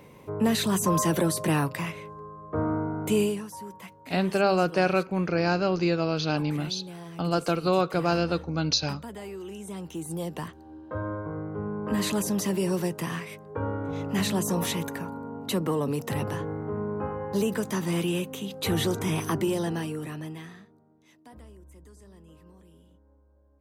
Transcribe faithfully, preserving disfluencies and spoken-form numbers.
Našla som sa v rozprávkach. Tie sú tak... Entra a la terra conreada el dia de les ànimes, en la tardor acabada de començar. Padajú lízanky z neba. Našla som sa v jeho vetách. Našla som všetko, čo bolo mi treba. Ligotavé rieky, čo žlté a biele majú ramená.